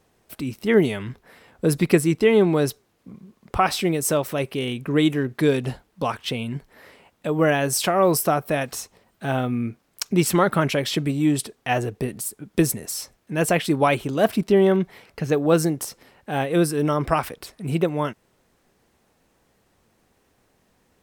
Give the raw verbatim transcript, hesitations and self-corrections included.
Ethereum was because Ethereum was posturing itself like a greater good blockchain, whereas Charles thought that um, these smart contracts should be used as a biz- business. And that's actually why he left Ethereum, because it wasn't, uh, it was a nonprofit, and he didn't want